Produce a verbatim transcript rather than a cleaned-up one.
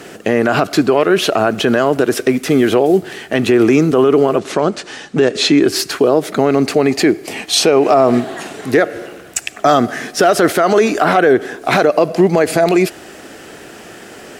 And I have two daughters, uh, Janelle, that is eighteen years old, and Jaylene, the little one up front, that she is twelve, going on twenty-two. So, um, yep. Um, so as our family, I had to, I had to uproot my family.